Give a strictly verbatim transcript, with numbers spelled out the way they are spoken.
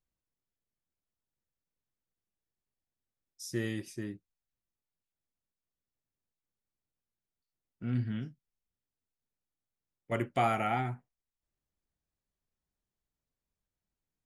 Sei, sei. Uhum. Pode parar.